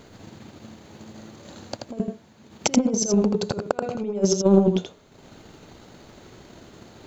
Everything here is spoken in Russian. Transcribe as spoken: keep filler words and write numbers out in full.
ты незабудка как меня зовут